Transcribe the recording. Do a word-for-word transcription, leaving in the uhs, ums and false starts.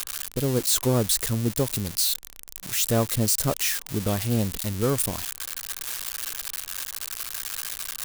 Better let scribes come with documents, which thou canst touch with thy hand and verify.